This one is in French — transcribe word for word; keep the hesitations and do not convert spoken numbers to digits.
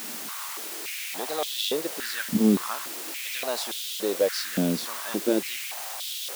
Métallurgie de plusieurs programmes internationaux des vaccinations infantiles.